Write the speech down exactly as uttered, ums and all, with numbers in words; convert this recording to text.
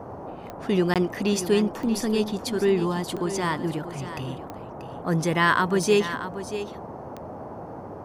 훌륭한 그리스도인 품성의 기초를 놓아주고자 노력할 때 언제나 아버지의